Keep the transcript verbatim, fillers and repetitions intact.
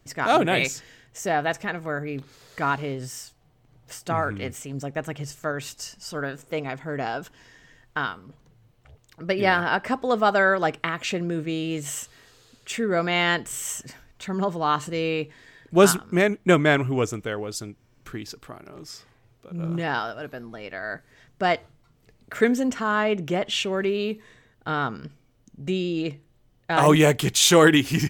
Scott oh, movie. Nice. So that's kind of where he got his start. Mm-hmm. It seems like that's like his first sort of thing I've heard of. Um, but yeah, yeah, a couple of other like action movies, True Romance, Terminal Velocity. Was um, man? No, Man Who Wasn't There wasn't pre-Sopranos. But, uh, no, that would have been later. But Crimson Tide, Get Shorty, um, the uh, oh yeah, Get Shorty. He